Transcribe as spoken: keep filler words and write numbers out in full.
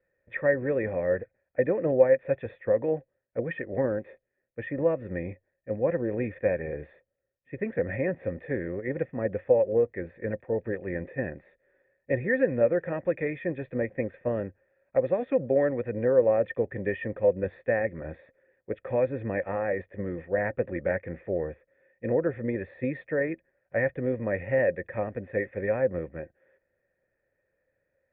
I try really hard. I don't know why it's such a struggle. I wish it weren't. But she loves me, and what a relief that is. She thinks I'm handsome, too, even if my default look is inappropriately intense. And here's another complication, just to make things fun. I was also born with a neurological condition called nystagmus, which causes my eyes to move rapidly back and forth. In order for me to see straight, I have to move my head to compensate for the eye movement.